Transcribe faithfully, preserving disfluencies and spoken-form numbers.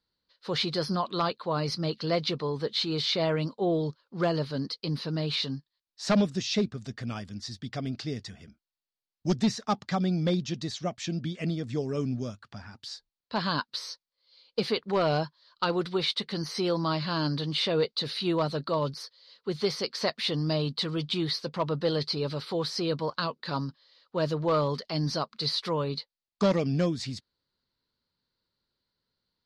for she does not likewise make legible that she is sharing all relevant information. Some of the shape of the connivance is becoming clear to him. Would this upcoming major disruption be any of your own work, perhaps? Perhaps. If it were, I would wish to conceal my hand and show it to few other gods, with this exception made to reduce the probability of a foreseeable outcome where the world ends up destroyed. Gorum knows he's